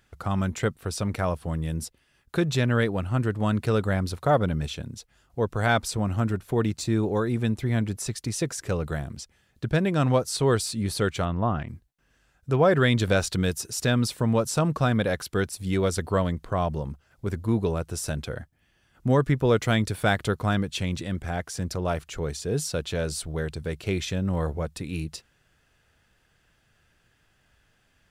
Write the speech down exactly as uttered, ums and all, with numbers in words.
a common trip for some Californians, could generate one hundred one kilograms of carbon emissions, or perhaps one hundred forty-two or even three hundred sixty-six kilograms, depending on what source you search online. The wide range of estimates stems from what some climate experts view as a growing problem, with Google at the center. More people are trying to factor climate change impacts into life choices, such as where to vacation or what to eat.